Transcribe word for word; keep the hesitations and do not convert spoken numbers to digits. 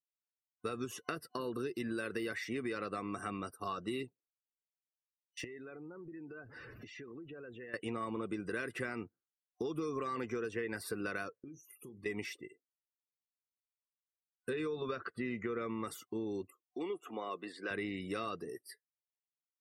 və vüsət aldığı illərdə yaşayıb yaradan Məhəmməd Hadi, şeirlərindən birində işıqlı gələcəyə inamını bildirərkən, o dövranı görəcək nəsillərə üz tutub demişdi. Ey ol vəqti görən məsud, unutma bizləri yad et.